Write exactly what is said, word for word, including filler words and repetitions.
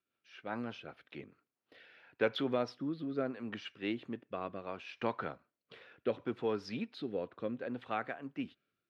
Schwangerschaft gehen. Dazu warst du, Susan, im Gespräch mit Barbara Stocker. Doch bevor sie zu Wort kommt, eine Frage an dich.